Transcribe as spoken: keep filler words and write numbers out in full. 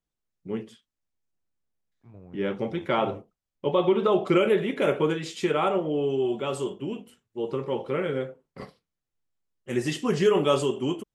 Muito. Muito. E é complicado. O bagulho da Ucrânia ali, cara, quando eles tiraram o gasoduto, voltando pra Ucrânia, né? Eles explodiram o gasoduto